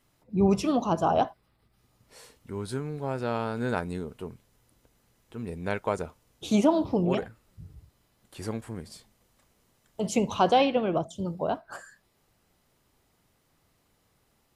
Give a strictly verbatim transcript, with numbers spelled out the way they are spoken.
요즘 과자야? 요즘 과자는 아니고 좀 좀 옛날 과자. 기성품이야? 오래 기성품이지. 지금 과자 이름을 맞추는 거야?